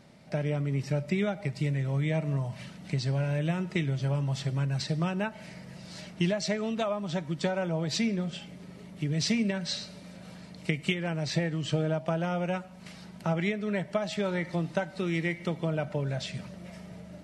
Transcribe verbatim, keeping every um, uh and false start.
Tarea administrativa que tiene el gobierno que llevar adelante y lo llevamos semana a semana. Y la segunda, vamos a escuchar a los vecinos y vecinas que quieran hacer uso de la palabra, abriendo un espacio de contacto directo con la población.